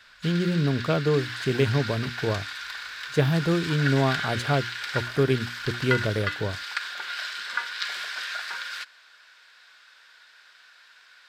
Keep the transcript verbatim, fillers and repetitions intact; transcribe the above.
ᱤᱧᱨᱮᱱ ᱱᱚᱝᱠᱟ ᱫᱚ ᱪᱮᱞᱮ ᱦᱚᱸ ᱵᱟᱹᱱᱩᱜ ᱠᱚᱣᱟ ᱡᱟᱦᱟᱸᱭ ᱫᱚ ᱤᱧ ᱱᱚᱶᱟ ᱟᱡᱷᱟᱴ ᱚᱠᱛᱚ ᱨᱮᱧ ᱯᱟᱹᱛᱭᱟᱹᱣ ᱫᱟᱲᱮ ᱟᱠᱚᱣᱟ ᱾